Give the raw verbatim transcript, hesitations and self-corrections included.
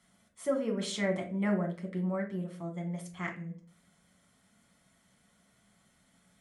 Sylvia was sure that no one could be more beautiful than Miss Patten.